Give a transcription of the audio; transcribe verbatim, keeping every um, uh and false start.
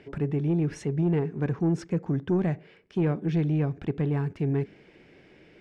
opredelili vsebine vrhunske kulture, ki jo želijo pripeljati med